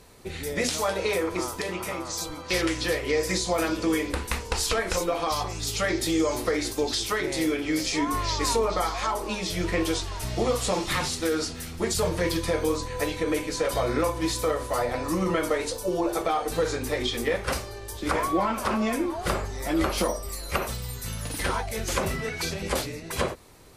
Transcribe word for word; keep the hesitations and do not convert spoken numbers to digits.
Yeah, this no, one here is dedicated to Airy J. Yeah, this one I'm doing straight from the heart, straight to you on Facebook, straight to you on YouTube. It's all about how easy you can just whip up some pastas with some vegetables and you can make yourself a lovely stir fry. And remember, it's all about the presentation, yeah? So you get one onion and you chop. I can see the changes.